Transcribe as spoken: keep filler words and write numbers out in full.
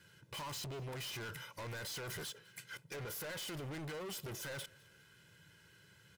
possible moisture on that surface. And the faster the wind goes, the faster